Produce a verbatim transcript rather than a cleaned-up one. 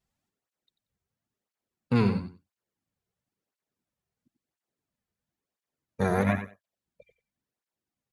อืมอ่า